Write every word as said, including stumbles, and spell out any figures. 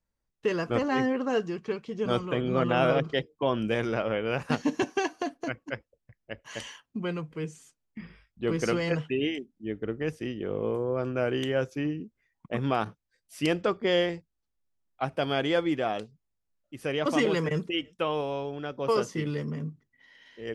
Te la No, pela de te- verdad, yo creo que yo no no lo, no tengo lo nada logro. que esconder, la verdad. Bueno, pues, Yo pues creo que suena. sí, yo creo que sí, yo andaría así. Es más, siento que hasta me haría viral y sería famoso en Posiblemente, TikTok o una cosa así. posiblemente.